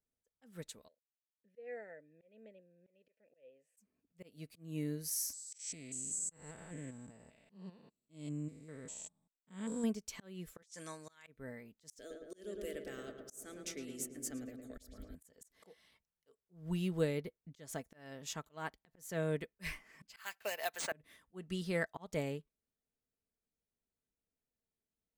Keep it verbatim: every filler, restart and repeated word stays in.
a ritual. There are many, many, many different ways that you can use. I'm going to tell you first in the library just a little bit about some trees and some of their correspondences. Cool. We would, just like the chocolate episode, chocolate episode, would be here all day.